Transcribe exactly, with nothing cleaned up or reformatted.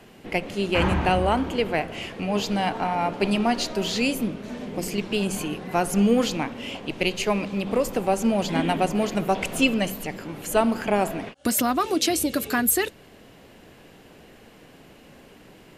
Какие они талантливые, можно а, понимать, что жизнь после пенсии возможна, и причем не просто возможна, она возможна в активностях, в самых разных. По словам участников концерта,